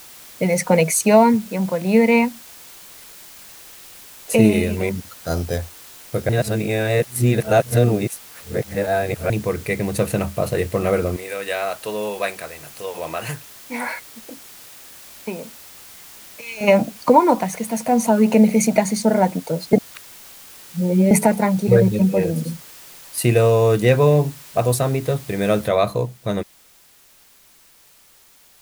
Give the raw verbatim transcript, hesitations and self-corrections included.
de desconexión, tiempo libre. Sí, es muy Eh, importante. Porque al final sonido es decir, that's always, era ni Fran ni por qué, que muchas veces nos pasa y es por no haber dormido, ya todo va en cadena, todo va mal. sí. Eh, ¿cómo notas que estás cansado y que necesitas esos ratitos de, de estar tranquilo en el tiempo libre? Pues si lo llevo a dos ámbitos, primero al trabajo, cuando